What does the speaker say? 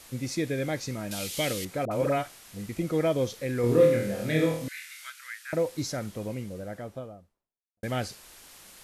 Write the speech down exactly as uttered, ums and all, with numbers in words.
veintisiete de máxima en Alfaro y Calahorra, veinticinco grados en Logroño y Arnedo, veinticuatro en Haro y Santo Domingo de la Calzada. Además,